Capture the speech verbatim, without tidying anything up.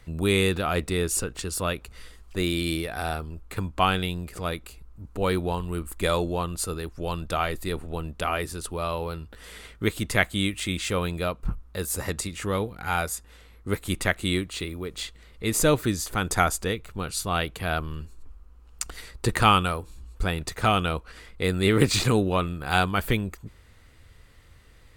weird ideas such as like the um, combining like boy one with girl one, so that if one dies, the other one dies as well, and Riki Takeuchi showing up as the head teacher role as Riki Takeuchi, which itself is fantastic, much like um, Takano playing Takano in the original one. Um, I think